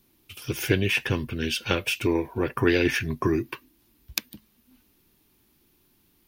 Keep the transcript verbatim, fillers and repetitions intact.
It is the Finnish company's outdoor recreation group.